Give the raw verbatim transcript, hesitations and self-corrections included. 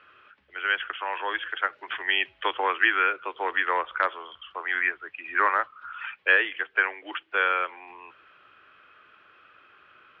A més a més que són els olis que s'han consumit tota la vida, tota la vida a les cases, a les famílies d'aquí a Girona, eh, i que tenen un gust eh,